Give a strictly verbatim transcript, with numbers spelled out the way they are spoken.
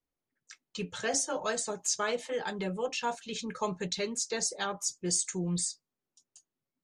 Die Presse äußert Zweifel an der wirtschaftlichen Kompetenz des Erzbistums.